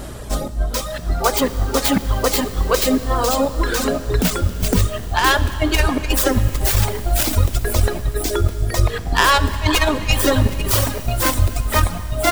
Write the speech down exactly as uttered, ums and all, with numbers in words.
What you, what you, what you, what you know? I'm giving you a reason. I'm giving you a reason.